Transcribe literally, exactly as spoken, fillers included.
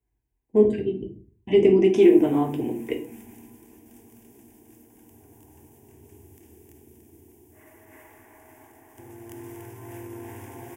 ほんとに誰でもできるんだなと思って。